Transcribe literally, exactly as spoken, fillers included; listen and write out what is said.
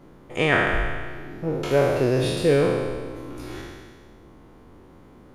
And we'll go to this too.